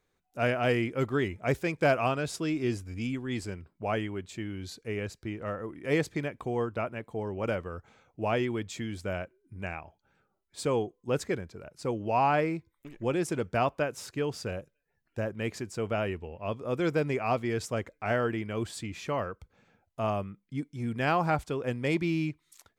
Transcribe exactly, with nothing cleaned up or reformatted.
I, I agree. I think that honestly is the reason why you would choose A S P or A S P dot NET Core, .NET Core, whatever, why you would choose that now. So let's get into that. So why, what is it about that skill set that makes it so valuable? Other than the obvious, like I already know C Sharp, um, you, you now have to, and maybe